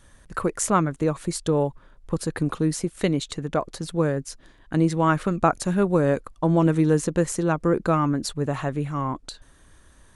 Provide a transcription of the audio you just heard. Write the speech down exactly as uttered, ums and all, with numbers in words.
The quick slam of the office door put a conclusive finish to the doctor's words, and his wife went back to her work on one of Elizabeth's elaborate garments with a heavy heart.